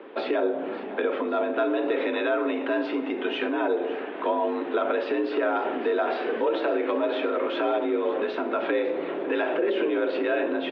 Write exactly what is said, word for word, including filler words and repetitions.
Pero fundamentalmente generar una instancia institucional con la presencia de las bolsas de comercio de Rosario, de Santa Fe, de las tres universidades nacionales.